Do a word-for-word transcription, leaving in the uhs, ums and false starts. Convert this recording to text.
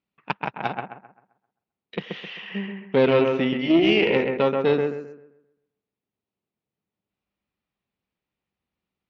Pero sí, entonces